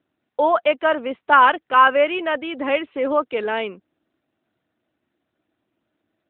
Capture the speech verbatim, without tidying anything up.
ओ एकर विस्तार कावेरी नदी धरि सेहो कयलनि।